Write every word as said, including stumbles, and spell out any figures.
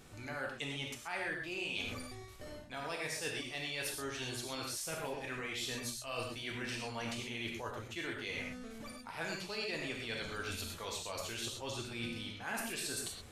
nerd in the entire game. Now, like I said, the N E S version is one of several iterations of the original nineteen eighty-four computer game. I haven't played any of the other versions of Ghostbusters. Supposedly, the Master System